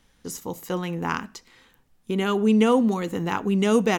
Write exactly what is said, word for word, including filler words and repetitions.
just fulfilling that. You know, we know more than that. We know better